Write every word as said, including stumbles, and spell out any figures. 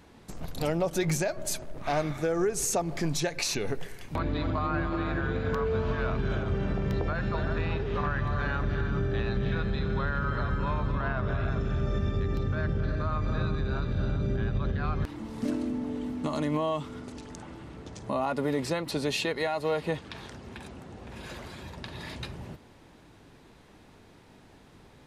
They're not exempt, and there is some conjecture. twenty-five meters from the ship. Specialties are exempt and should beware of low gravity. Expect some dizziness and look out. Not anymore. Well, I'd have been exempt as a shipyard worker.